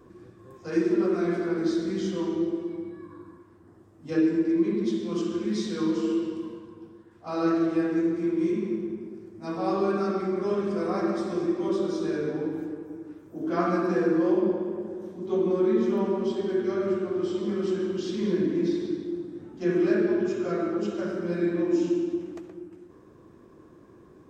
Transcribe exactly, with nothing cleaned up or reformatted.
Θα ήθελα να ευχαριστήσω για την τιμή της προσκλήσεως, αλλά και για την τιμή να βάλω ένα μικρό λιθαράκι στο δικό σας έργο που κάνετε εδώ, που το γνωρίζω, όπως είπε και ο Άγιος Πρωτοσήμερος, εκ του σύνεγγυς και βλέπω τους καρπούς καθημερινούς.